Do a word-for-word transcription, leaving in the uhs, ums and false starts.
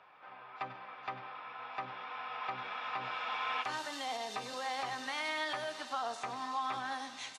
I've been everywhere, man, looking for someone